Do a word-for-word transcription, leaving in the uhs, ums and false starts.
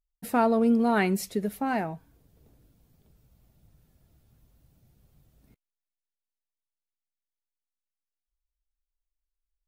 the following lines to the file.